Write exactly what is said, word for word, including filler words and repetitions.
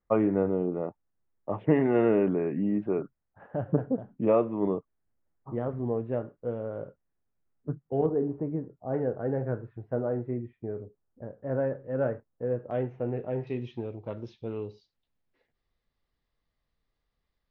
Aynen öyle. Aynen öyle. İyi söz. Yaz bunu. Yaz bunu hocam. Ee, Oğuz elli sekiz. Aynen, aynen kardeşim. Sen aynı şeyi düşünüyorum. E, Eray, Eray. Evet, aynı sen de aynı şeyi düşünüyorum kardeşim. Helal olsun.